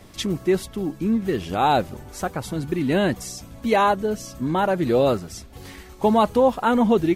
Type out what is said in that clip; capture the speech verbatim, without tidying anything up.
Tinha um texto invejável, sacações brilhantes, piadas maravilhosas. Como ator, Arnold Rodrigues